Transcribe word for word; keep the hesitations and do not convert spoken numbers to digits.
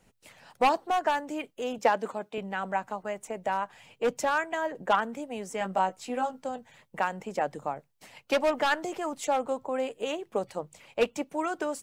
মহাত্মা গান্ধীর এই জাদুঘরটির নাম রাখা হয়েছে দ্য এটার্নাল গান্ধী মিউজিয়াম বা চিরন্তন গান্ধী জাদুঘর। কেবল গান্ধীকে উৎসর্গ করে এই প্রথম একটি পুরো